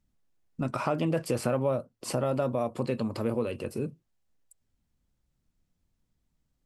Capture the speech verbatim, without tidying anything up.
なんかハーゲンダッツやサラバ、サラダバーポテトも食べ放題ってやつ？